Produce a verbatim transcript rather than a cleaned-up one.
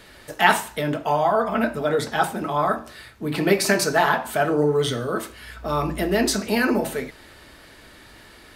F and R on it, the letters F and R. We can make sense of that, Federal Reserve. Um, and then some animal figures.